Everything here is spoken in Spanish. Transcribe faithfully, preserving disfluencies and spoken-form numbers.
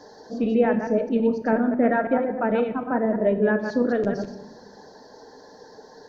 reconciliarse y buscaron terapia de pareja para arreglar su relación.